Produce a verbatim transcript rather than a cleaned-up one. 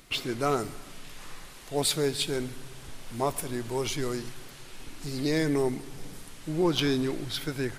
Današnji dan posvećen Materi Božjoj i njenom uvođenju u sveti